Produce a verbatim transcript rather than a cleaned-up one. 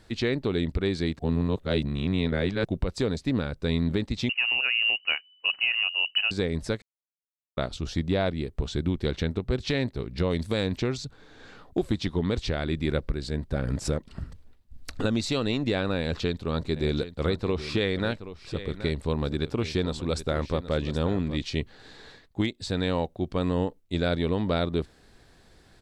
cento le imprese con un Ocainini e l'occupazione stimata in venticinque presenza tra sussidiarie possedute al cento per cento, joint ventures, uffici commerciali di rappresentanza. La missione indiana è al centro anche del retroscena, sa perché in forma di retroscena sulla stampa, pagina undici. Qui se ne occupano Ilario Lombardo e